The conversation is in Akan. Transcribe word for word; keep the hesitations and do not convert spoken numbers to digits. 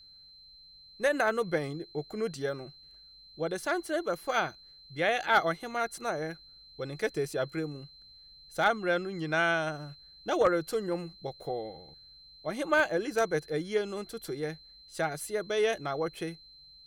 Ne nna no bɛn okunu deɛ no, wɔde santere bɛfaa beae a ɔhemmaa tenaeɛ wɔ ne nkataasiabere mu. Saa mmerɛ no nyinaa na wɔreto nnwom bɔkɔɔ. Ɔhemmaa Elizabeth ayie no ntotoyɛ hyɛ aseɛ bɛyɛ nnaawɔtwe